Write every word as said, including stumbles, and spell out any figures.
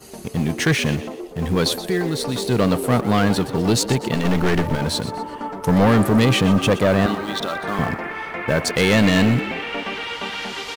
in nutrition and who has fearlessly stood on the front lines of holistic and integrative medicine. For more information, check out ann louise dot com. That's A N N